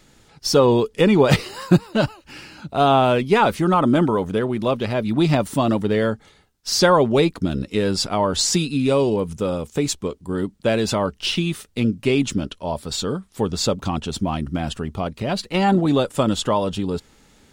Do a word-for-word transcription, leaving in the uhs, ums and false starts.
So anyway, uh, yeah, if you're not a member over there, we'd love to have you. We have fun over there. Sarah Wakeman is our C E O of the Facebook group. That is our Chief Engagement Officer for the Subconscious Mind Mastery podcast. And we let Fun Astrology list.